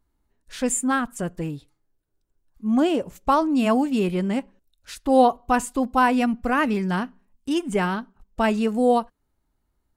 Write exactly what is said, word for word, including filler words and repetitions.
шестнадцатый. Мы вполне уверены, что поступаем правильно, идя по Его